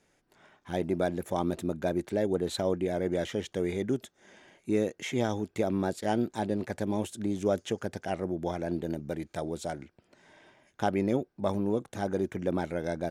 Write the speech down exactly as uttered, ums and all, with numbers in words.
ሃይዲ ባለፈው ዓመት መጋቢት ላይ ወደ ሳዑዲ አረቢያ ሸሽተው የሄዱት የሺያ ሁቲ አማጽያን አደን ከተማ ውስጥ ሊይዟቸው ከተቃረቡ በኋላ እንደነበር ይታወሳል። ካቢኔው በአሁኑ ወቅት ሀገሪቱን ለማረጋጋት